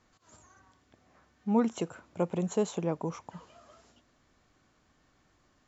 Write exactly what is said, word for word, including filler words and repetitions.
мультик про принцессу лягушку